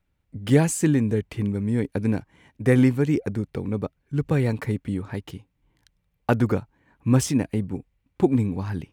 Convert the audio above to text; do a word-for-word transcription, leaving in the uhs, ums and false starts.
Gas cylinder ꯊꯤꯟꯕ ꯃꯤꯑꯣꯏ ꯑꯗꯨꯅ ꯗꯦꯂꯤꯚꯔꯤ ꯑꯗꯨ ꯇꯧꯅꯕ ꯂꯨꯄꯥ ꯌꯥꯡꯈꯩ ꯄꯤꯌꯨ ꯍꯥꯏꯈꯤ, ꯑꯗꯨꯒ ꯃꯁꯤꯅ ꯑꯩꯕꯨ ꯄꯨꯛꯅꯤꯡ ꯋꯥꯍꯜꯂꯤ꯫